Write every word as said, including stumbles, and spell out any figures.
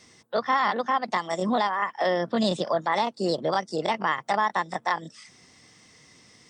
ลูกค้าลูกค้าประจำก็สิรู้แล้วว่าเออผู้นี้สิโอนมาแลกกีบหรือว่ากีบแลกบาทแต่ว่าตามตาม